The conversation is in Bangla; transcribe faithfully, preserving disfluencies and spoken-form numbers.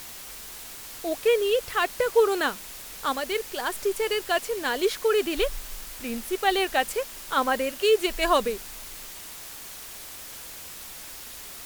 ওকে নিয়ে ঠাট্টা কোরো না। আমাদের ক্লাস টিচারের কাছে নালিশ করে দিলে প্রিন্সিপালের কাছে আমাদেরকেই যেতে হবে।